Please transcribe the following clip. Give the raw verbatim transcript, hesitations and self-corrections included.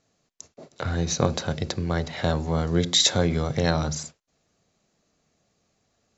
I thought it might have reached your ears.